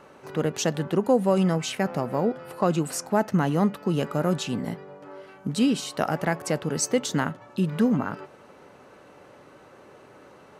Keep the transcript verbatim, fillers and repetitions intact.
który przed drugą wojną światową wchodził w skład majątku jego rodziny. Dziś to atrakcja turystyczna i duma.